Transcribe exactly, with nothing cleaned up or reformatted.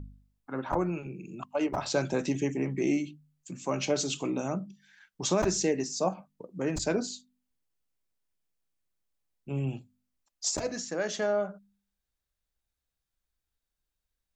احنا بنحاول نقيم احسن ثلاثين فريق في الام بي اي في الفرانشايزز كلها. وصلنا للسادس صح؟ باين السادس؟ امم السادس يا باشا.